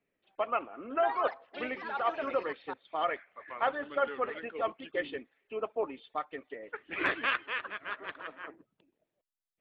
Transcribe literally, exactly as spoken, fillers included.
No good. Will it is up to the races, Farek. I will start for this application to the police fucking case.